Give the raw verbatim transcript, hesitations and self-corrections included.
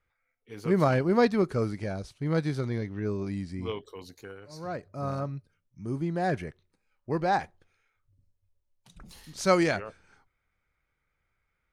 is we might we might do a cozy cast. We might do something like real easy. A little cozy cast. All right. Um, movie magic. We're back. So yeah. yeah.